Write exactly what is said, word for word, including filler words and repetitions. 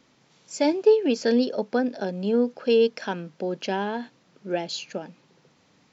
Sandy recently opened A New Kueh Kemboja Restaurant